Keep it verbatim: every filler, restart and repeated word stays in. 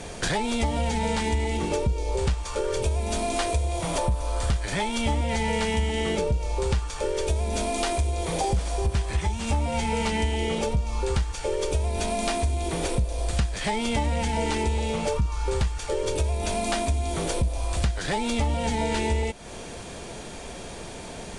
Hey, hey, hey, hey, hey.